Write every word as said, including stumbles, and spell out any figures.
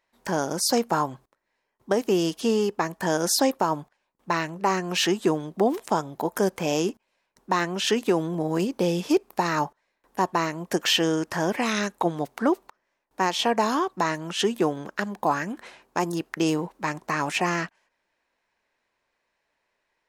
thở xoay vòng. Bởi vì khi bạn thở xoay vòng, bạn đang sử dụng bốn phần của cơ thể. Bạn sử dụng mũi để hít vào và bạn thực sự thở ra cùng một lúc. Và sau đó bạn sử dụng âm quản và nhịp điệu bạn tạo ra.